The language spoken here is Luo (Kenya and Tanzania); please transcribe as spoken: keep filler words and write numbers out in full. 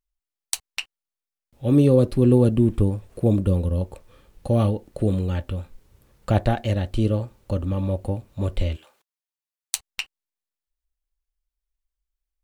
Omiyowa thuolo waduto kuom dongruok koa kuom ng'ato kata e ratiro kod mamoko motelo.